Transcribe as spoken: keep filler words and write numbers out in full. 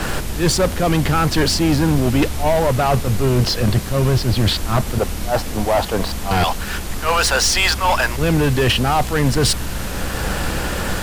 This upcoming concert season will be all about the boots, and Tecovas is your stop for the best in Western style. Tecovas has seasonal and limited edition offerings this